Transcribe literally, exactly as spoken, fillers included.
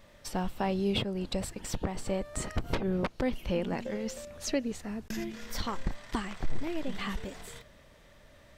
stuff, I usually just express it through birthday letters. It's really sad. Top five negative habits.